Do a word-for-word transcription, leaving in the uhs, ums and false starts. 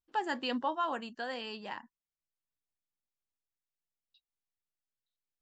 Pasatiempo favorito de ella.